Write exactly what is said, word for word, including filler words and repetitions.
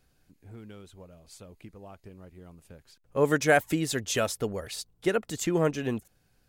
who knows what else. So keep it locked in right here on The Fix. Overdraft fees are just the worst. Get up to two hundred